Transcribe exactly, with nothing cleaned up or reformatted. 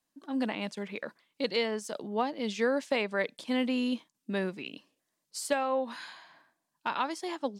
I'm going to answer it here. It is, what is your favorite Kennedy movie? So, I obviously have a